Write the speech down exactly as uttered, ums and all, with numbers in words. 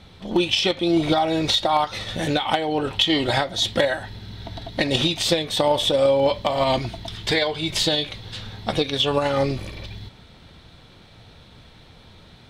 week shipping, you got it in stock, and I ordered two to have a spare. And the heat sinks also, um, tail heat sink, I think is around